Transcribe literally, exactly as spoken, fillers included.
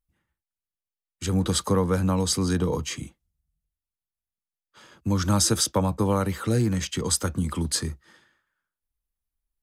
že mu to skoro vehnalo slzy do očí. Možná se vzpamatovala rychleji než ti ostatní kluci.